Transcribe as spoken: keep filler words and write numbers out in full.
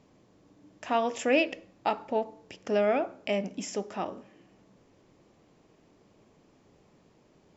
Caltrate Atopiclair and Isocal